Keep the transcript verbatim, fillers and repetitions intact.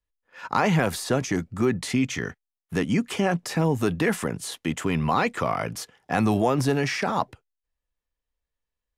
I have such a good teacher that you can't tell the difference between my cards and the ones in a shop.